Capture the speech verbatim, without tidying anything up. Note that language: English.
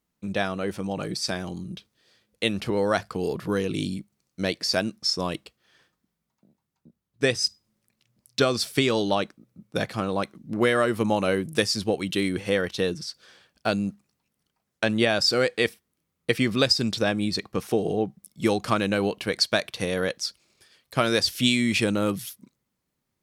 down over mono sound into a record really makes sense. Like, this does feel like they're kind of like, we're over mono, this is what we do, here it is. And and yeah, so if if you've listened to their music before, you'll kind of know what to expect here. It's kind of this fusion of